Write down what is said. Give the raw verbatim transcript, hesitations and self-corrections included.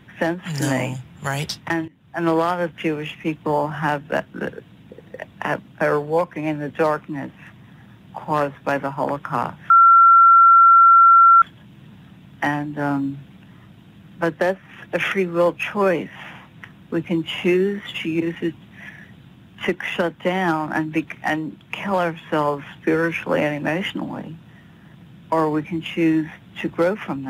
sense to no, me. Right. And and a lot of Jewish people have, have are walking in the darkness caused by the Holocaust. And um, but that's a free will choice. We can choose to use it to shut down and be, and kill ourselves spiritually and emotionally, or we can choose to grow from that.